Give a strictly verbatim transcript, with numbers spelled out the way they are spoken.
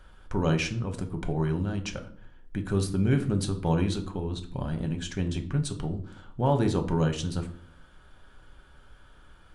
operation of the corporeal nature, because the movements of bodies are caused by an extrinsic principle, while these operations are